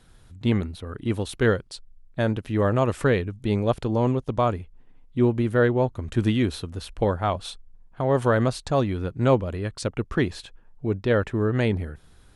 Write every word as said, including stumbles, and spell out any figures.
demons or evil spirits, and if you are not afraid of being left alone with the body, you will be very welcome to the use of this poor house. However, I must tell you that nobody except a priest would dare to remain here.